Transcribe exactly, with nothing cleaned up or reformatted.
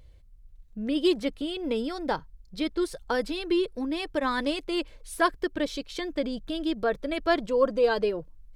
मिगी जकीन नेईं होंदा जे तुस अजें बी उ'नें पराने ते सख्त प्रशिक्षण तरीकें गी बरतने पर जोर देआ दे ओ!